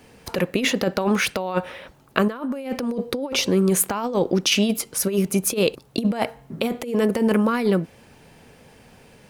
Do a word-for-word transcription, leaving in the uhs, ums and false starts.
Автор пишет о том, что она бы этому точно не стала учить своих детей, ибо это иногда нормально.